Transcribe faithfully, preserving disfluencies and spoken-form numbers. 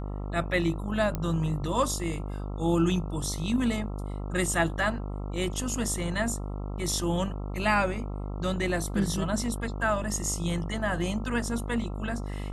la película dos mil doce o Lo Imposible resaltan hechos o escenas que son clave, donde las personas y espectadores se sienten adentro de esas películas